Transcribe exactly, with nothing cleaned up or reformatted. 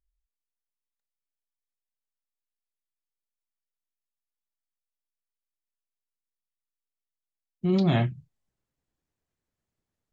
Hum, é.